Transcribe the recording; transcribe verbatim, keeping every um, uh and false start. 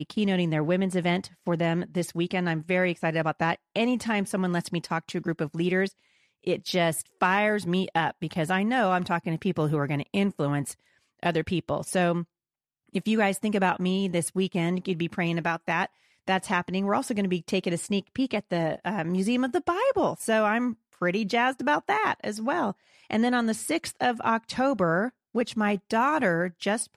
keynoting their women's event for them this weekend. I'm very excited about that. Anytime someone lets me talk to a group of leaders, it just fires me up because I know I'm talking to people who are going to influence other people. So if you guys think about me this weekend, you'd be praying about that. That's happening. We're also going to be taking a sneak peek at the uh, Museum of the Bible. So I'm pretty jazzed about that as well. And then on the sixth of October, which my daughter just